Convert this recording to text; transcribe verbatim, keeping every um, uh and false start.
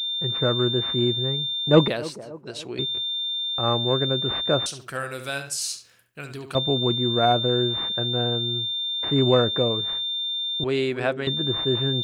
and Trevor this evening. No guest no guest this week. Um, we're going to discuss some current events. Going to do a couple would you rathers and then see where it goes. We have made the decision